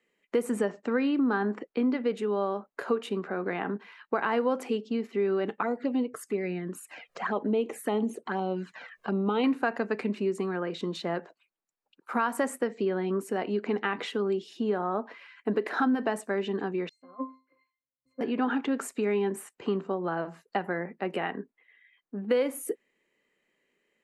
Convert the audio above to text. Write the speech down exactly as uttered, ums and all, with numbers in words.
This is a three-month individual coaching program where I will take you through an arc of an experience to help make sense of a mindfuck of a confusing relationship, process the feelings so that you can actually heal and become the best version of yourself, so that you don't have to experience painful love ever again. This